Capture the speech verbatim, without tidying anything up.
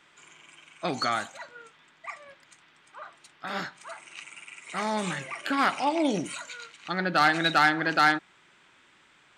Oh god. Ah. Oh my god. Oh! I'm gonna die, I'm gonna die, I'm gonna die.